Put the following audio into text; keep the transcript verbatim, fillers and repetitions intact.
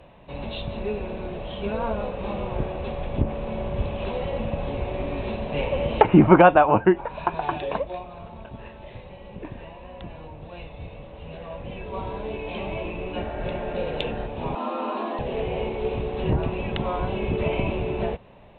You forgot that word.